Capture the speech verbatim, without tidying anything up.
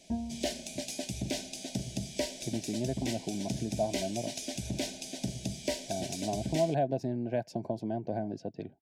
Det finns ingen rekommendation man slutar använda dem. Men annars får man väl hävda sin rätt som konsument och hänvisa till